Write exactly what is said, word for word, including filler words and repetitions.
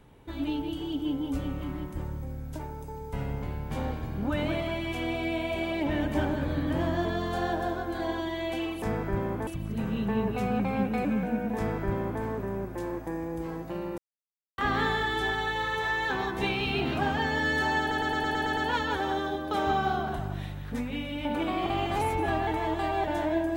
Me, where the love lies clean. I'll be home for Christmas.